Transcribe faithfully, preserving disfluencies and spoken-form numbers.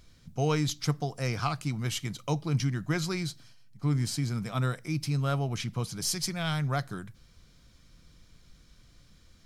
boys triple A hockey with Michigan's Oakland Junior Grizzlies, including the season at the under eighteen level, where she posted a sixty-nine record.